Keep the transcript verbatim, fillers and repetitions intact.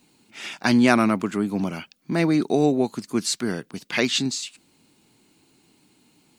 Anyana Budri Gomara. May we all walk with good spirit, with patience,